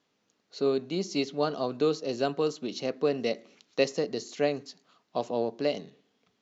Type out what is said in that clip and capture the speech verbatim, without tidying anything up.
So this is one of those examples which happened that tested the strength of our plan.